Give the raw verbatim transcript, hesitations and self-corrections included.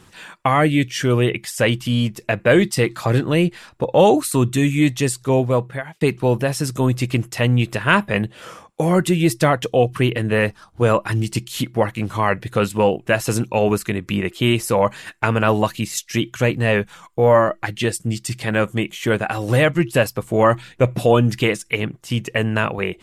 Are you truly excited about it currently? But also, do you just go, well, perfect, well, this is going to continue to happen? Or do you start to operate in the, well, I need to keep working hard because, well, this isn't always going to be the case, or I'm in a lucky streak right now, or I just need to kind of make sure that I leverage this before the pond gets emptied in that way.